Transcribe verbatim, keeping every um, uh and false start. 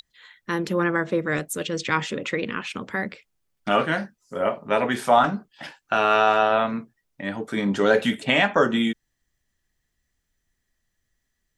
um, to one of our favorites, which is Joshua Tree National Park. Okay, well, that'll be fun. Um, and hopefully enjoy that. Do you camp or do you